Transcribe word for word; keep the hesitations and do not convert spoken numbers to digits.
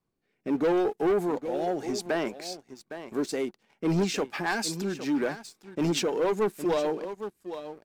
and go over all his banks. Verse eight, and he shall pass through Judah, and he shall overflow